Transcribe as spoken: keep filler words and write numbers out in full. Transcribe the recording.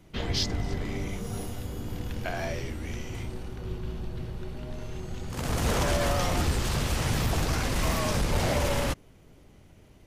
Mister Flame, Irie.